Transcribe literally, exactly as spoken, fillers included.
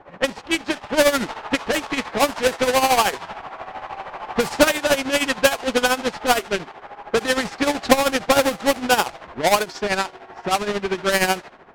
and skids it through to keep this contest alive. To say they needed that was an understatement, but there is still time if they were good enough. Right of centre, southern end of the ground.